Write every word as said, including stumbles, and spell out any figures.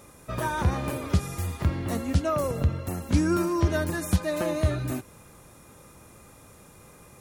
And you know you'd understand.